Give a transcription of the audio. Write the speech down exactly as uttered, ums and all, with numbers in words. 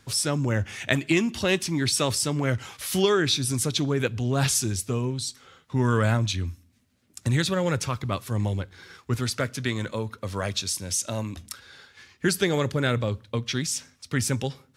somewhere, and in planting yourself somewhere flourishes in such a way that blesses those who are around you. And here's what I want to talk about for a moment with respect to being an oak of righteousness. Um, here's the thing I want to point out about oak trees. It's pretty simple.